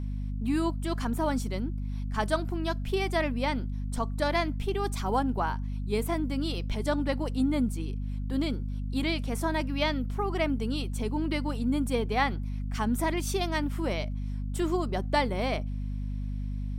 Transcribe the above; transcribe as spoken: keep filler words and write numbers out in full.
뉴욕주 감사원실은 가정폭력 피해자를 위한 적절한 필요 자원과 예산 등이 배정되고 있는지 또는 이를 개선하기 위한 프로그램 등이 제공되고 있는지에 대한 감사를 시행한 후에 추후 몇 달 내에